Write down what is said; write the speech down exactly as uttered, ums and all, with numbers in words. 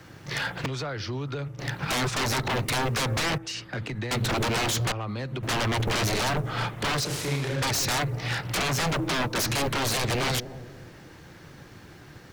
nos ajuda a fazer com que o debate aqui dentro do nosso parlamento, do parlamento brasileiro, possa se engrandecer, trazendo pautas que, inclusive, nós